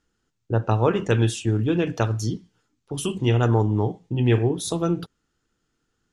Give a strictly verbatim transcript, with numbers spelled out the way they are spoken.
La parole est à Monsieur Lionel Tardy, pour soutenir l'amendement numéro cent vingt-trois.